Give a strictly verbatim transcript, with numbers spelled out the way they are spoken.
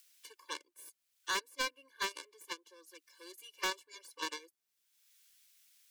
to Quince. I'm snagging high-end essentials like cozy cashmere sweaters